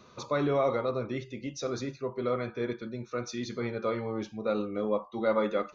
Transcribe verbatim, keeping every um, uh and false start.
palju, aga nad on tihti kitsale sihtgrupile orienteeritud ning frantsiisipõhine toimumismudel nõuab tugevaid ja